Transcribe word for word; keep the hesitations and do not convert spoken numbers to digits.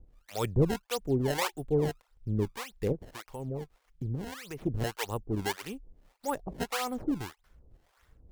মধ্যবিত্ত পৰিয়ালৰ ওপৰত নতুন টেক্স ৰিফৰ্মৰ ইমান বেছি ভাল প্ৰভাৱ পৰিব বুলি মই আশা কৰা নাছিলোঁ।